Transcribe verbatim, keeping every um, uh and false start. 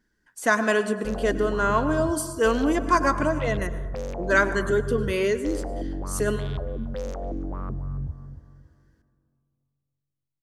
Se a arma era de brinquedo ou não, eu, eu não ia pagar pra ver, né? Eu grávida de oito meses, se eu não